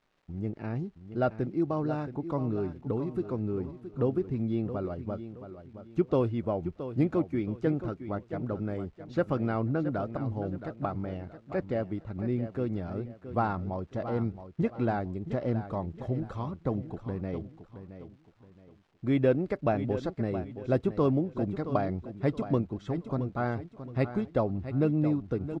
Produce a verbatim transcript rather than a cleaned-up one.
Nhân ái là tình yêu bao la của con người đối với con người, đối với thiên nhiên và loài vật. Chúng tôi hy vọng những câu chuyện chân thật và cảm động này sẽ phần nào nâng đỡ tâm hồn các bà mẹ, các trẻ vị thành niên cơ nhở và mọi trẻ em, nhất là những trẻ em còn khốn khó trong cuộc đời này. Gửi đến các bạn bộ sách này là chúng tôi muốn cùng các bạn hãy chúc mừng cuộc sống quanh ta, hãy quý trọng, nâng niu từng phút